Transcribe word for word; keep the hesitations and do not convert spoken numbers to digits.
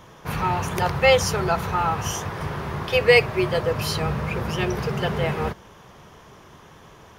France, la paix sur la France. Québec, pays d'adoption. Je vous aime toute la terre entière.